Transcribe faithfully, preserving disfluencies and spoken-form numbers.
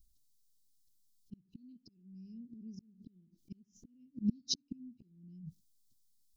A fine torneo risultò essere vicecampione.